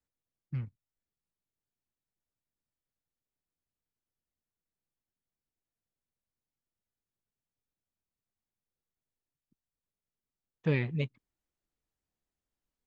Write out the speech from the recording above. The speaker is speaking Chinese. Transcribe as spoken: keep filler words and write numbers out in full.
嗯对你